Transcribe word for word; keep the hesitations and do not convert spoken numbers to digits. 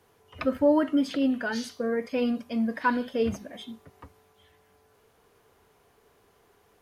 The forward machine guns were retained in the kamikaze version.